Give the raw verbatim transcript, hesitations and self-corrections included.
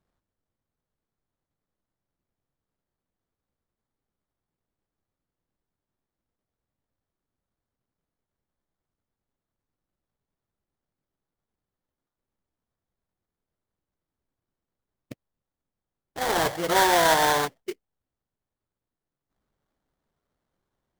Eh, dirò sì.